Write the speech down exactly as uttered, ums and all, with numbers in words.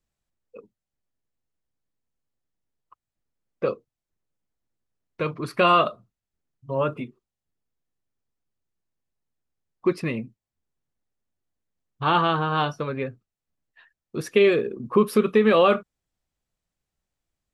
तो तब उसका बहुत ही कुछ नहीं। हाँ हाँ हाँ हाँ, समझ गया। उसके खूबसूरती में और